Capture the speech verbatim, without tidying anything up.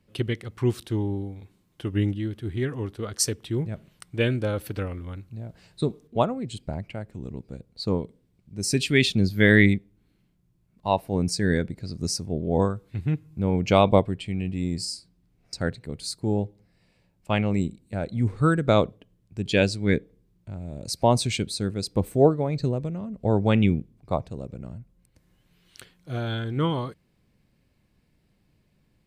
Quebec approved to to bring you to here or to accept you, yep. then the federal one. Yeah. So why don't we just backtrack a little bit? So the situation is very awful in Syria because of the civil war. Mm-hmm. No job opportunities. It's hard to go to school. Finally, uh, you heard about the Jesuit uh, sponsorship service before going to Lebanon or when you got to Lebanon? Uh, no.